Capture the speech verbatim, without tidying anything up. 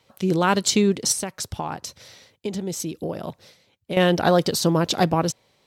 the Latitude Sex Pot Intimacy Oil. And I liked it so much, I bought a